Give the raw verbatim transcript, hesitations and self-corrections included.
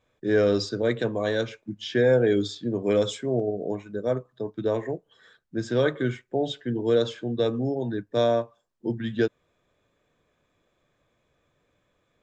Et euh, c'est vrai qu'un mariage coûte cher et aussi une relation en, en général coûte un peu d'argent. Mais c'est vrai que je pense qu'une relation d'amour n'est pas obligatoire.